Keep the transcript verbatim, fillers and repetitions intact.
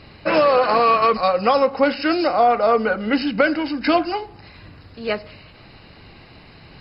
Uh, uh, another question. Uh, uh, Missus Bentles from Cheltenham? Yes.